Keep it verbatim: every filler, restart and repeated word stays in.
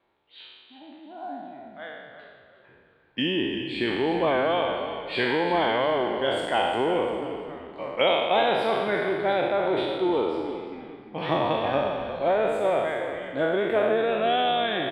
Ih, chegou o maior, chegou o maior, o pescador. Olha só como é que o cara tá gostoso. Olha só, não é brincadeira não, hein?